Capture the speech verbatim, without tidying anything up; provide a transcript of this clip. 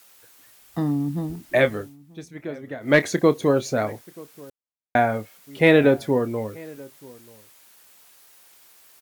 Mm-hmm. Ever. Just because we got Mexico to our south, we have Canada to our north.